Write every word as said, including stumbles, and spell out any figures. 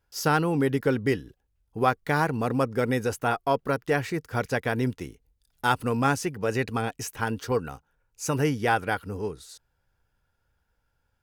सानो medical bill वा car मर्मत गर्ने जस्ता अप्रत्याशित खर्चका निम्ति आफ्नो मासिक बजेटमा स्थान छोड्न सधैँ याद राख्नुहोस्।